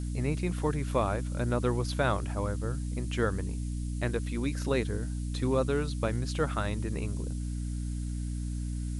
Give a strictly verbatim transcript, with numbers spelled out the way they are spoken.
In eighteen forty-five, another was found, however, in Germany, and a few weeks later, two others by Mister Hind in England.